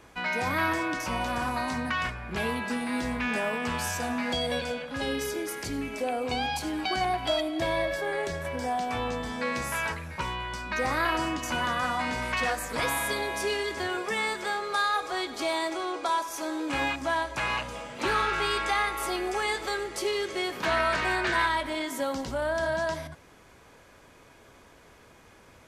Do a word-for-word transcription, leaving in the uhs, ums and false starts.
Downtown, maybe you know some little places to go to where they never close. Downtown, just listen to the rhythm of a gentle bossa nova. You'll be dancing with them too before the night is over.